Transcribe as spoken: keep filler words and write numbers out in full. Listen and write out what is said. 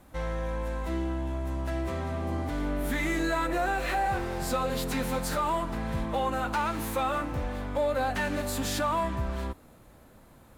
Wie lange her soll ich dir vertrauen, ohne Anfang oder Ende zu schauen?